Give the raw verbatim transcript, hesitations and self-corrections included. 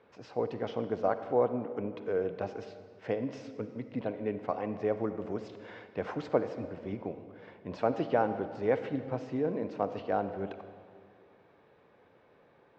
Das ist heute ja schon gesagt worden und äh, das ist Fans und Mitgliedern in den Vereinen sehr wohl bewusst. Der Fußball ist in Bewegung. In zwanzig Jahren wird sehr viel passieren. In zwanzig Jahren wird